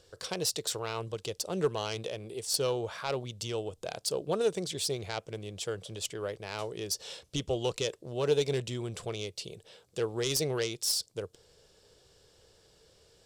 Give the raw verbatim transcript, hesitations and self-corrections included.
kind of sticks around but gets undermined? And if so, how do we deal with that? So one of the things you're seeing happen in the insurance industry right now is people look at what are they going to do in twenty eighteen? They're raising rates. They're